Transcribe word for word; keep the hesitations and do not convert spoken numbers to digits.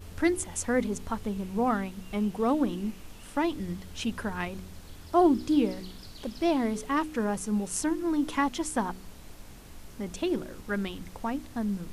Princess heard his puffing and roaring, and growing frightened, she cried, "Oh dear, the bear is after us and will certainly catch us up." The tailor remained quite unmoved.